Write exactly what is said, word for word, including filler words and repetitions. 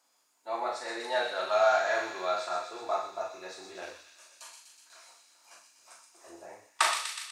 Nomor serinya adalah M dua satu empat empat tiga sembilan. Enteng.